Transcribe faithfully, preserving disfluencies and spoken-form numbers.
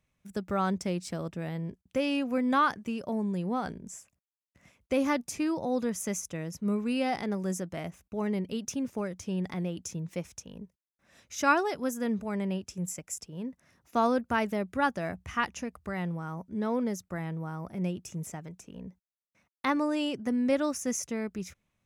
The Bronte children, they were not the only ones. They had two older sisters, Maria and Elizabeth, born in eighteen fourteen and eighteen fifteen. Charlotte was then born in eighteen sixteen, followed by their brother, Patrick Branwell, known as Branwell, in eighteen seventeen. Emily, the middle sister between